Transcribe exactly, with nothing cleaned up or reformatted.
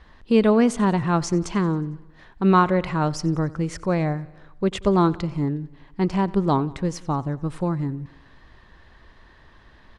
He had always had a house in town, a moderate house in Berkeley Square, which belonged to him and had belonged to his father before him.